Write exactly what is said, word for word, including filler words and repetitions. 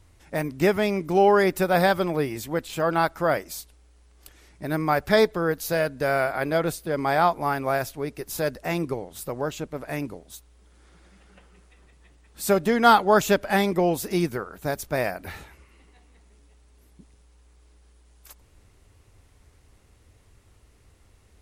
and giving glory to the heavenlies, which are not Christ. And in my paper, it said, uh, I noticed in my outline last week, it said angels, the worship of angels. So do not worship angels either. That's bad.